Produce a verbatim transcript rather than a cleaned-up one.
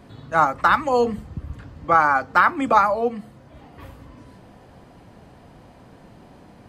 à, tám ôm và tám mươi ba ôm.